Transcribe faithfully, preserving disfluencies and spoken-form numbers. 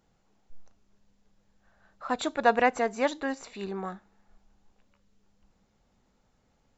хочу подобрать одежду из фильма